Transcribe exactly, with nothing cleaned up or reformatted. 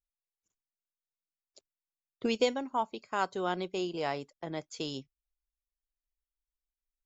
Dw i ddim yn hoffi cadw anifeiliaid yn y tŷ.